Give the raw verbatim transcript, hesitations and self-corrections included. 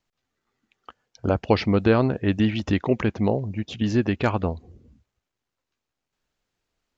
L'approche moderne est d'éviter complètement d'utiliser des cardans.